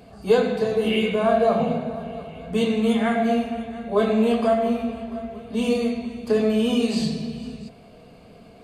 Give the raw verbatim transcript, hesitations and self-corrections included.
يبتلي عباده بالنعم والنقم لتمييز